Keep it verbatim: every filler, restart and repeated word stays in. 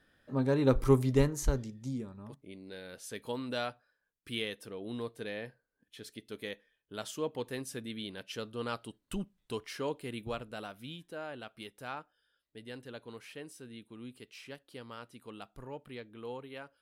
Magari la provvidenza di Dio, no? In uh, seconda Pietro uno tre c'è scritto che la sua potenza divina ci ha donato tutto ciò che riguarda la vita e la pietà mediante la conoscenza di colui che ci ha chiamati con la propria gloria